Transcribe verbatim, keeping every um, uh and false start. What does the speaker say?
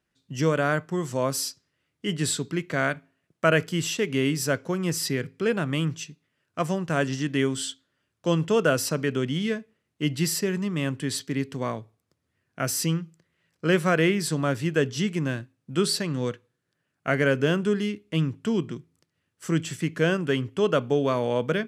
de orar por vós e de suplicar para que chegueis a conhecer plenamente a vontade de Deus, com toda a sabedoria e discernimento espiritual. Assim, levareis uma vida digna do Senhor, agradando-lhe em tudo, frutificando em toda boa obra